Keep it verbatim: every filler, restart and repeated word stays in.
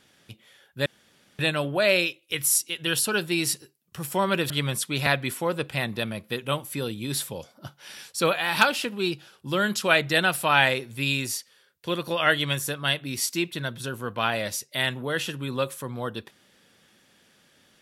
that in a way it's it, there's sort of these performative arguments we had before the pandemic that don't feel useful. So how should we learn to identify these political arguments that might be steeped in observer bias, and where should we look for more dependence?